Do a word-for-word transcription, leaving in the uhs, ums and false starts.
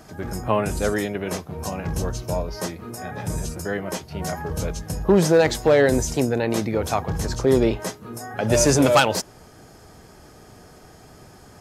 The components, every individual component works flawlessly, and, and it's a very much a team effort. But who's the next player in this team that I need to go talk with? Because clearly, uh, this uh, isn't the uh, final.